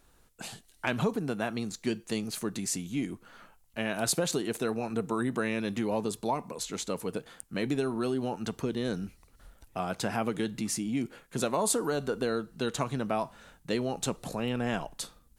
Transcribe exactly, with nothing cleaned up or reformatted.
I'm hoping that that means good things for D C U, especially if they're wanting to rebrand and do all this blockbuster stuff with it. Maybe they're really wanting to put in uh, to have a good D C U. Because I've also read that they're they're talking about they want to plan out